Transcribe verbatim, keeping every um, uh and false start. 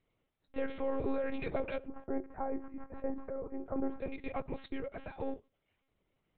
Therefore, learning about atmospheric tides is essential in understanding the atmosphere as a whole.